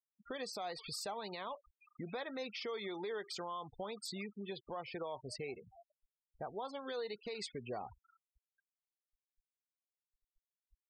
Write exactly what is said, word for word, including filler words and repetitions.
criticized for selling out, you better make sure your lyrics are on point so you can just brush it off as hating. That wasn't really the case for Ja.